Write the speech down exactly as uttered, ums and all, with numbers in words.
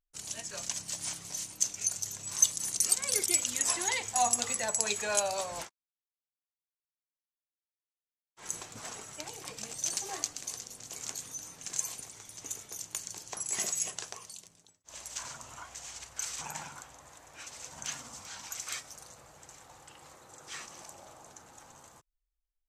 Let's go. Yeah, you're getting used to it. Oh, look at that boy go. Yeah, you're getting used to it. Come on.